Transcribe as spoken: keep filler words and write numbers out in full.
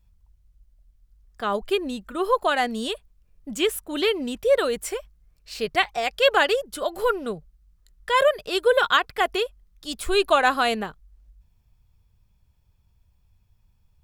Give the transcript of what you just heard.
কাউকে নিগ্রহ করা নিয়ে যে স্কুলের নীতি রয়েছে সেটা একেবারেই জঘন্য, কারণ এগুলো আটকাতে কিছুই করা হয় না।